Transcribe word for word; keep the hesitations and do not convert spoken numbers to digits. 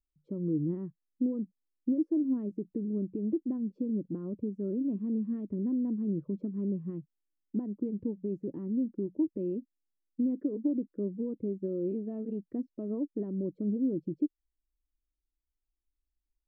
cho người Nga. Nguồn: Nguyễn Xuân Hoài, dịch từ nguồn tiếng Đức, đăng trên Nhật báo Thế giới ngày hai mươi hai tháng năm năm hai nghìn không trăm hai mươi hai. Bản quyền thuộc về dự án nghiên cứu quốc tế. Nhà cựu vô địch cờ vua thế giới Garry Kasparov là một trong những người chỉ trích